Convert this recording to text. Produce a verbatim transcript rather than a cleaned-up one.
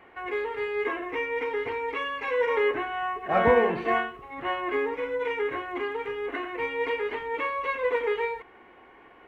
À gauche.